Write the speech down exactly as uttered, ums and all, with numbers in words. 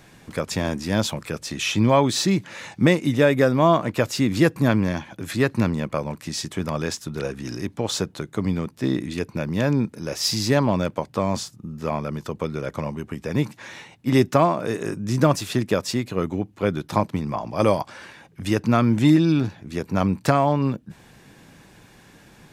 Le quartier indien, son quartier chinois aussi, mais il y a également un quartier vietnamien, vietnamien pardon, qui est situé dans l'est de la ville. Et pour cette communauté vietnamienne, la sixième en importance dans la métropole de la Colombie-Britannique, il est temps d'identifier le quartier qui regroupe près de trente mille membres. Alors, Vietnamville, Vietnamtown,